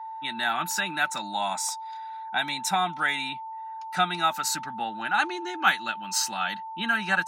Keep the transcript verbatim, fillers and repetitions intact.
it now. I'm saying that's a loss. I mean, Tom Brady coming off a Super Bowl win. I mean, they might let one slide. You know, you got to